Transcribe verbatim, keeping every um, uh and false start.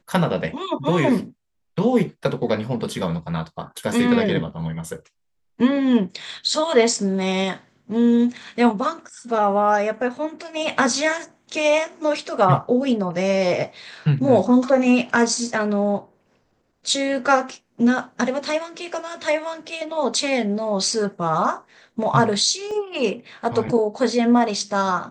カナダでどういう、どういったところが日本と違うのかなとか聞かせていただければと思います。うん、そうですね。うん、でもバンクーバーはやっぱり本当にアジア系の人はい。が多いので、うんうん。もう本当にアジ、あの、中華な、あれは台湾系かな台湾系のチェーンのスーパーもあるうん。し、あとはい。こう、こじんまりした